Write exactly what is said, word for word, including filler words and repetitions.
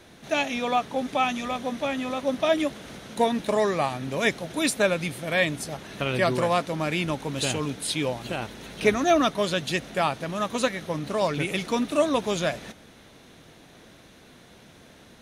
Io lo accompagno, lo accompagno, lo accompagno controllando. Ecco, questa è la differenza che due. ha trovato Marino come certo. soluzione. Certo, certo. Che non è una cosa gettata, ma è una cosa che controlli. Certo. E il controllo cos'è?